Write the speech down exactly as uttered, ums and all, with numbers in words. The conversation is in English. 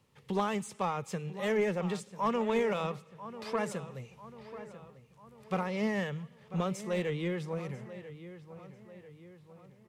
blind spots and areas I'm just unaware of presently. But I am months later, years later.